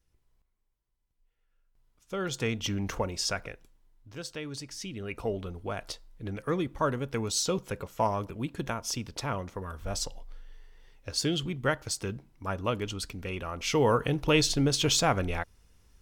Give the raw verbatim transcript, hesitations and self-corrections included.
Thursday, June twenty-second. This day was exceedingly cold and wet, and in the early part of it there was so thick a fog that we could not see the town from our vessel. As soon as we'd breakfasted, my luggage was conveyed on shore and placed in Mister Savagnac.